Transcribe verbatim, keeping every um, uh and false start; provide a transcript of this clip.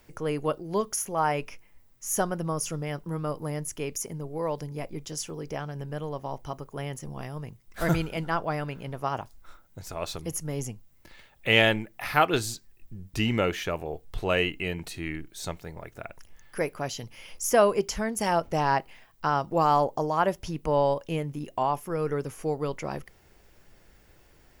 What looks like some of the most rem- remote landscapes in the world, and yet you're just really down in the middle of all public lands in Wyoming. Or I mean, and not Wyoming, in Nevada. That's awesome. It's amazing. And how does Demo Shovel play into something like that? Great question. So it turns out that uh, while a lot of people in the off-road or the four-wheel drive